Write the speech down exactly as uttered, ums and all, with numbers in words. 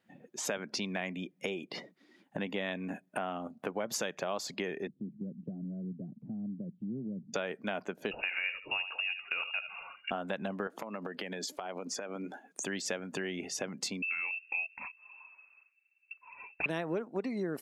seventeen ninety-eight. And again, uh, the website to also get it is rep john riley dot com. That's your website, not the official. Uh, that number, phone number again is five one seven, three seven three, one seven. And I, what what are your